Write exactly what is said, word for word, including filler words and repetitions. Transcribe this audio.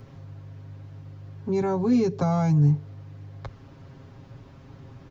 мировые тайны